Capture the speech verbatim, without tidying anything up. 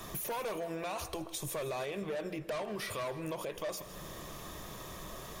Forderung Nachdruck zu verleihen, werden die Daumenschrauben noch etwas